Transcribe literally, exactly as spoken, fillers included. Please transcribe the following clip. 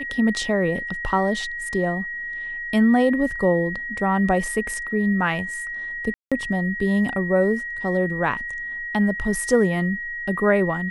came a chariot of polished steel, inlaid with gold, drawn by six green mice, the coachman being a rose-colored rat, and the postilion a gray one.